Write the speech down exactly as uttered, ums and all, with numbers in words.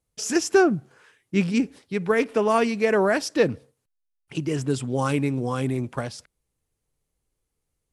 system. You, you, you break the law, you get arrested. He does this whining, whining press